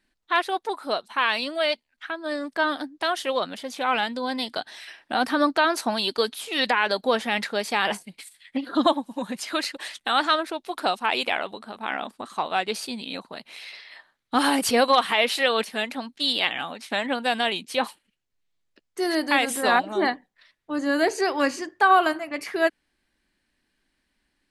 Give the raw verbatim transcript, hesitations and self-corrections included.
他说不可怕，因为他们刚当时我们是去奥兰多那个，然后他们刚从一个巨大的过山车下来，然后我就说，然后他们说不可怕，一点儿都不可怕，然后我说好吧，就信你一回。啊，结果还是我全程闭眼，然后全程在那里叫，对对对太对对，而怂了。且我觉得是我是到了那个车